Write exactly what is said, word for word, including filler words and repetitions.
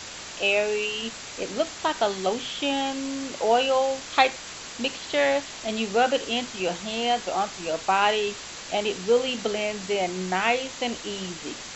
airy. It looks like a lotion, oil type mixture, and you rub it into your hands or onto your body, and it really blends in nice and easy.